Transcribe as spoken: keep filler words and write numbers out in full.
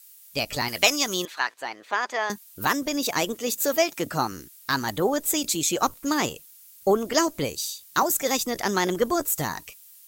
Der kleine Benjamin fragt seinen Vater, wann bin ich eigentlich zur Welt gekommen? Amadoe Cici opt Mai. Unglaublich, ausgerechnet an meinem Geburtstag.